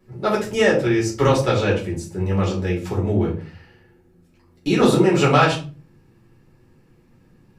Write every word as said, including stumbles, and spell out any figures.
Nawet nie, to jest prosta rzecz, więc to nie ma żadnej formuły. I rozumiem, że masz